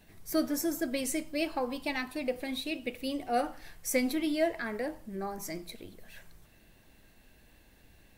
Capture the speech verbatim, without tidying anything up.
So this is the basic way how we can actually differentiate between a century year and a non-century year.